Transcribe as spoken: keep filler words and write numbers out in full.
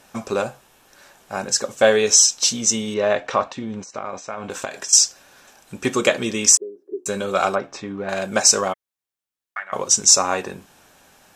sampler, and it's got various cheesy uh, cartoon style sound effects. And people get me these things because they know that I like to uh, mess around, find out what's inside and